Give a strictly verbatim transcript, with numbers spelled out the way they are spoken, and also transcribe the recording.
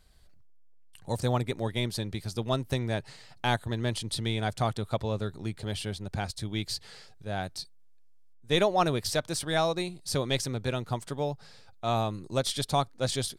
or if they want to get more games in, because the one thing that Ackerman mentioned to me, and I've talked to a couple other league commissioners in the past two weeks, that they don't want to accept this reality, so it makes them a bit uncomfortable. Um, let's just talk. Let's just